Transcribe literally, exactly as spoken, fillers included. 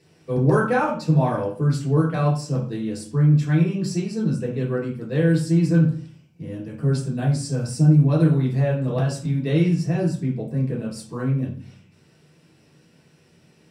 a workout tomorrow. First workouts of the spring training season as they get ready for their season. And of course, the nice uh, sunny weather we've had in the last few days has people thinking of spring and